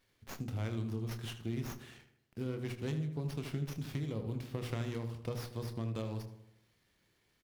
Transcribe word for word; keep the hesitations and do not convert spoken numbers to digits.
letzten Teil unseres Gesprächs. Äh, wir sprechen über unsere schönsten Fehler und wahrscheinlich auch das, was man daraus